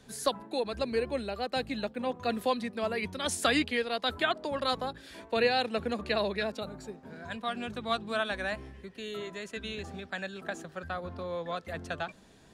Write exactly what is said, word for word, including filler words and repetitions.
सबको, मतलब मेरे को लगा था कि लखनऊ कंफर्म जीतने वाला है, इतना सही खेल रहा था, क्या तोड़ रहा था, पर यार लखनऊ क्या हो गया अचानक से। अनफॉर्चुनेट तो बहुत बुरा लग रहा है, क्योंकि जैसे भी सेमीफाइनल का सफर था वो तो बहुत ही अच्छा था,